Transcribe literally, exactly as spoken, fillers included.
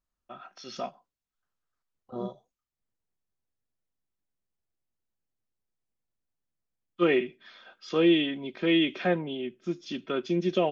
啊，至少，嗯，对，所以你可以看你自己的经济状